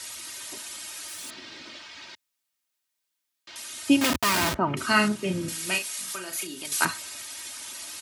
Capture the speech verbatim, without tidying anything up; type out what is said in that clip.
ที่มันตาสองข้างเป็นไม่คนละสีกันปะ